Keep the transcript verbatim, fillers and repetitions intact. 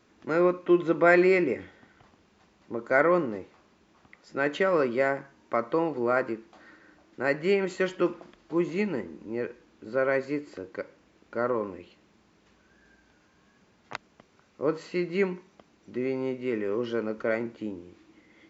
Мы вот тут заболели макаронной. Сначала я, потом Владик. Надеемся, что кузина не заразится короной. Вот сидим две недели уже на карантине.